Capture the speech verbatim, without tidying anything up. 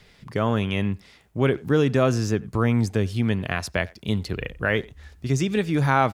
going. And what it really does is it brings the human aspect into it, right? Because even if you have